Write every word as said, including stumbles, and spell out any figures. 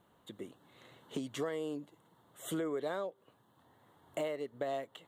to be. He drained fluid out, added back